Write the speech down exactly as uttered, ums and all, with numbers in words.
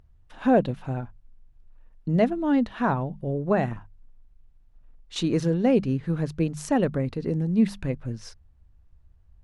heard of her, never mind how or where. She is a lady who has been celebrated in the newspapers.